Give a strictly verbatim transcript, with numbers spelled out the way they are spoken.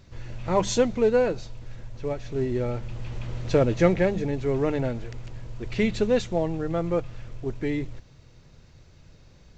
how simple it is to actually uh, turn a junk engine into a running engine. The key to this one, remember, would be